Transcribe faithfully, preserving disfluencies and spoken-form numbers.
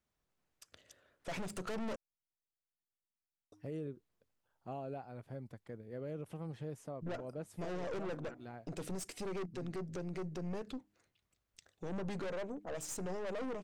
فاحنا افتكرنا. هي اه لا انا فهمتك كده، يبقى هي الرفرفه مش هي السبب، لا، هو بس ما هو في هقول لك بقى، الع... انت في ناس كتيره جدا جدا جدا ماتوا وهما بيجربوا على اساس ان هو لو